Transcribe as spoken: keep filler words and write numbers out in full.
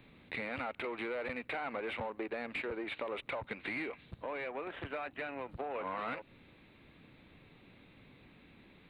Ken, I told you that any time. I just want to be damn sure these fellas talking to you. Oh, yeah, well, this is our general board. All right.